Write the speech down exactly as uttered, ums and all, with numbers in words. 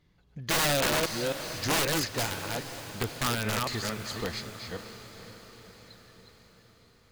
Does dress God define artistic expression?